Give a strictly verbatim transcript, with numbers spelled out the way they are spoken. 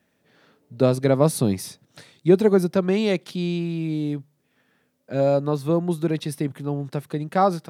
das gravações. E outra coisa também é que uh, nós vamos, durante esse tempo que não tá ficando em casa,